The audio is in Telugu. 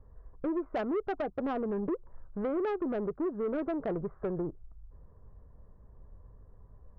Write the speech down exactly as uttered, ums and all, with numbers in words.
ఇది సమీప పట్టణాల నుండి వేలాది మందికి వినోదం కలిగిస్తుంది.